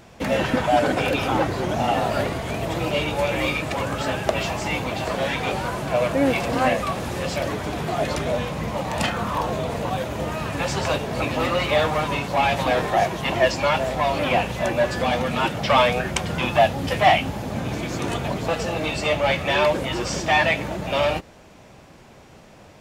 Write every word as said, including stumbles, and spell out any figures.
Measure about eighty, uh, between eighty-one and eighty-four percent efficiency, which is very good for propeller heating today. Yes, sir. This is a completely airworthy, flyable aircraft. It has not flown yet, and that's why we're not trying to do that today. What's in the museum right now is a static, non